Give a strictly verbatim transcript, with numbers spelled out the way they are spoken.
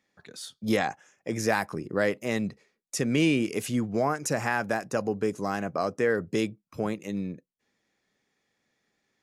Marcus. Yeah, exactly. Right. And to me, if you want to have that double big lineup out there, a big point in